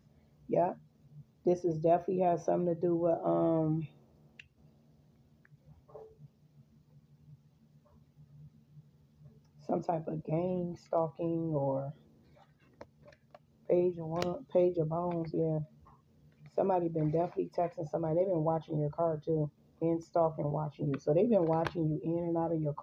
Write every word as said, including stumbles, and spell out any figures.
Yep. This is definitely has something to do with um some type of gang stalking or page of one page of bones. Yeah. Somebody been definitely texting somebody. They've been watching your car too. And stalking, watching you. So they've been watching you in and out of your car.